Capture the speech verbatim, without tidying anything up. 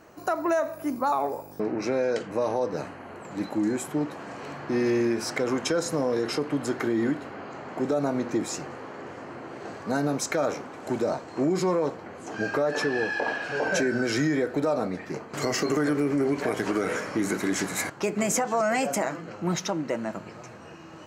Таблетки мало. Уже два роки лікуюсь тут. І скажу чесно, якщо тут закриють, куди нам іти всі? Най нам скажуть, куди? Ужгород, Мукачево чи Межгір'я, куди нам іти? А що другі люди не будуть мати, куди їздити лічитися? Як несе больниця, ми що будемо робити?